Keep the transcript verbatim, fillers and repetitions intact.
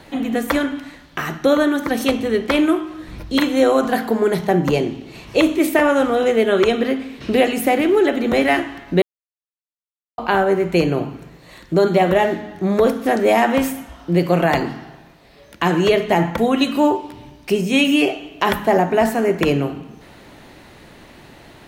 Invitación a toda nuestra gente de Teno y de otras comunas también. Este sábado nueve de noviembre realizaremos la primera ave de Teno, donde habrán muestras de aves de corral, abierta al público que llegue hasta la plaza de Teno.